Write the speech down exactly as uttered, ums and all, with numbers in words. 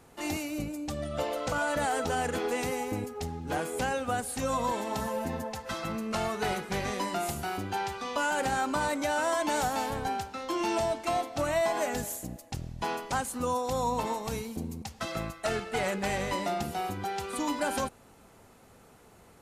Para darte la salvación, no dejes para mañana lo que puedes, hazlo hoy. Él tiene sus brazos